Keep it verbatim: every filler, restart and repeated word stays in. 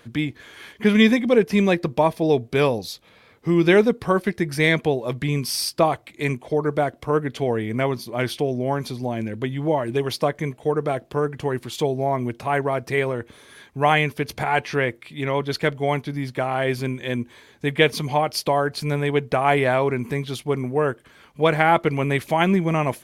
Be because when you think about a team like the Buffalo Bills, who they're the perfect example of being stuck in quarterback purgatory. And that was, I stole Lawrence's line there, but you are. They were stuck in quarterback purgatory for so long with Tyrod Taylor, Ryan Fitzpatrick, you know, just kept going through these guys, and, and they'd get some hot starts and then they would die out and things just wouldn't work. What happened when they finally went on a